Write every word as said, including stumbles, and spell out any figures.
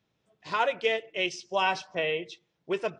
how to get a splash page with a